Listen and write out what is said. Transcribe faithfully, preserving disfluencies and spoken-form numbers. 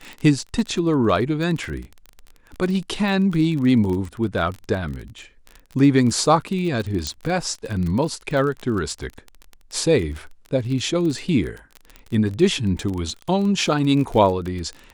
his titular right of entry, but he can be removed without damage, leaving Saki at his best and most characteristic, save that he shows here, in addition to his own shining qualities